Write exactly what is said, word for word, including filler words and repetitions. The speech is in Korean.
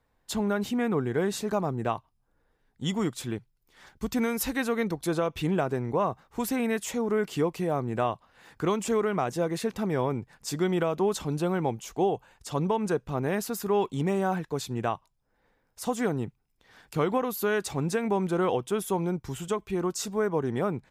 청난 힘의 논리를 실감합니다. 이구육칠 님, 푸틴은 세계적인 독재자 빈 라덴과 후세인의 최후를 기억해야 합니다. 그런 최후를 맞이하기 싫다면 지금이라도 전쟁을 멈추고 전범 재판에 스스로 임해야 할 것입니다. 서주연님, 결과로서의 전쟁 범죄를 어쩔 수 없는 부수적 피해로 치부해버리면